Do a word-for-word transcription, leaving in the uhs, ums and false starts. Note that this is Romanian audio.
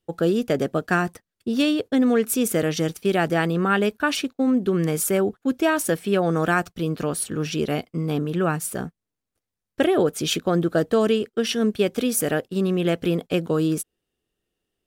pocăite de păcat, ei înmulțiseră jertfirea de animale ca și cum Dumnezeu putea să fie onorat printr-o slujire nemiloasă. Preoții și conducătorii își împietriseră inimile prin egoism.